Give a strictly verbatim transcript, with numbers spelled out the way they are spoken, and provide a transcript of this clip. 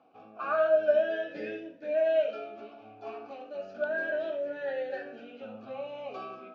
I love you, baby. And in this wedding rain, I need you, baby.